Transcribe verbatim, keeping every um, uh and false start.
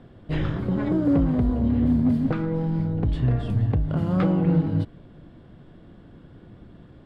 Takes me out of